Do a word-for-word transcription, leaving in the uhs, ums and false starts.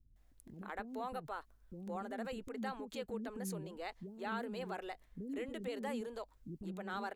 அட போங்கப்பா, போன தடவை இப்படித்தான் முக்கிய கூட்டம்னு சொன்னீங்க, யாருமே வரல. ரெண்டு பேர் தான் இருந்தோம். இப்ப நான் வரல.